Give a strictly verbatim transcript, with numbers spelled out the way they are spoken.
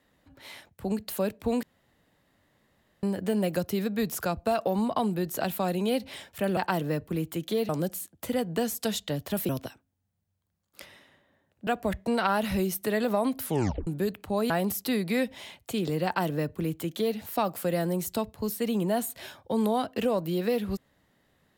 Punkt for punkt. Det negative budskapet om anbudserfaringer fra R V-politiker, landets tredje største trafikkråde. Rapporten er høyst relevant for anbud på Stein Stugu, tidligere R V-politiker, fagforeningstopp hos Ringnes, og nå rådgiver hos